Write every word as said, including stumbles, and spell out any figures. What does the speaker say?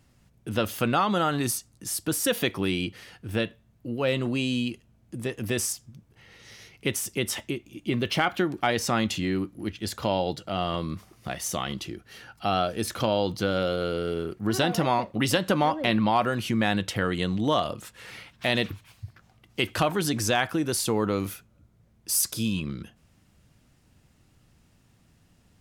The phenomenon is specifically that when we th- this it's it's it, in the chapter I assigned to you, which is called um, I assigned to uh, is called uh, resentment resentment and modern humanitarian love, and it it covers exactly the sort of scheme